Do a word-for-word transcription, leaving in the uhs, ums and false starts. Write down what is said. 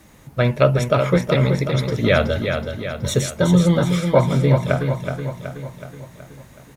La entrada está fuertemente custodiada. Necesitamos una forma de entrar.